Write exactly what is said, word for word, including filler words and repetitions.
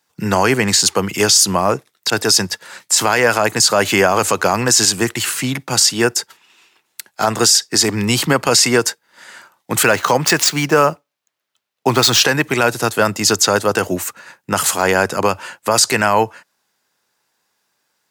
neu, wenigstens beim ersten Mal. Seither sind zwei ereignisreiche Jahre vergangen. Es ist wirklich viel passiert. Anderes ist eben nicht mehr passiert. Und vielleicht kommt es jetzt wieder. Und was uns ständig begleitet hat während dieser Zeit, war der Ruf nach Freiheit. Aber was genau,